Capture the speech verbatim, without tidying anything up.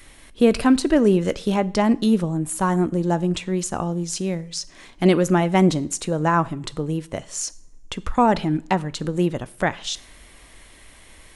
He had come to believe that he had done evil in silently loving Teresa all these years, and it was my vengeance to allow him to believe this, to prod him ever to believe it afresh.